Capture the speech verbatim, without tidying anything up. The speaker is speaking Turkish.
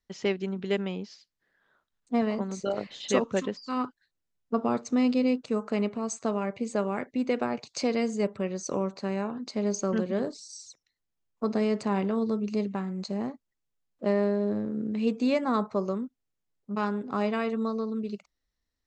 Ne sevdiğini bilemeyiz. O Evet. konuda şey Çok çok yaparız. da abartmaya gerek yok. Hani pasta var, pizza var. Bir de belki çerez yaparız ortaya. Çerez Hı hı. alırız. O da yeterli olabilir bence. Ee, hediye ne yapalım? Ben ayrı ayrı mı alalım, birlikte